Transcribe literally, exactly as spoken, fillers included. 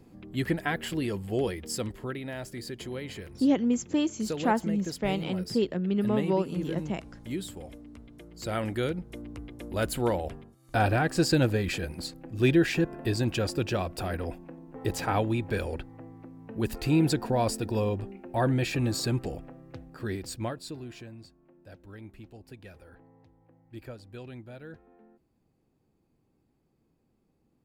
you can actually avoid some pretty nasty situations. He had misplaced his so trust in his friend and played a minimal role in the attack. Useful. Sound good? Let's roll. At Axis Innovations, leadership isn't just a job title, it's how we build. With teams across the globe, our mission is simple: create smart solutions that bring people together. Because building better